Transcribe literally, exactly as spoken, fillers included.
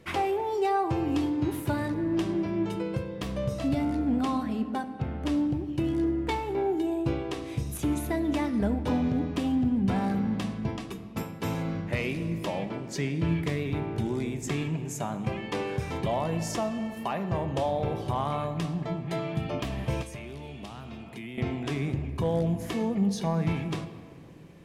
輕幽緣分，因愛不半緣冰液，此生一路共經文。希望知己會戰神，來生快樂無限。朝晚眷戀共歡聚。